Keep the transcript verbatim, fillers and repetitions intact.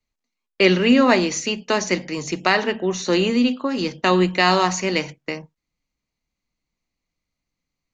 El río Vallecito es el principal recurso hídrico y está ubicado hacia el este.